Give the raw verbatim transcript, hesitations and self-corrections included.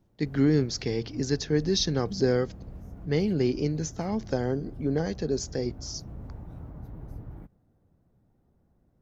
The Groom's cake is a tradition observed mainly in the southern United States.